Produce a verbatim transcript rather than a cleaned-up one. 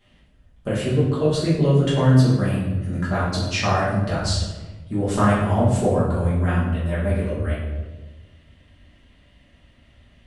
But if you look closely below the torrents of rain and the clouds of char and dust, you will find all four going round in their regular ring.